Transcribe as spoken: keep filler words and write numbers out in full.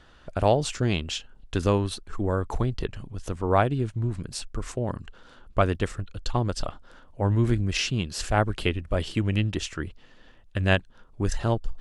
at all strange to those who are acquainted with the variety of movements performed by the different automata or moving machines fabricated by human industry, and that, with help